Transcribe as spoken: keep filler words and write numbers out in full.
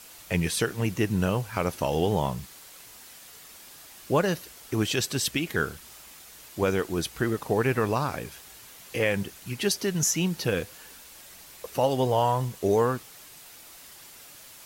and you certainly didn't know how to follow along. What if it was just a speaker, whether it was pre-recorded or live, and you just didn't seem to follow along or